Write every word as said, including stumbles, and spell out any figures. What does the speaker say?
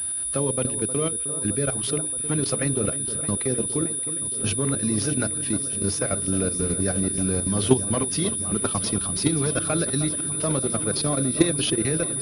توا برد البترول البارح وصل ثمانية وسبعين دولار. دونك هذا الكل جبرنا اللي زدنا في سعر يعني المازوت مرتين معناتها خمسين خمسين، وهذا خلى اللي ثم انفلاسيون اللي جايه بالشيء هذا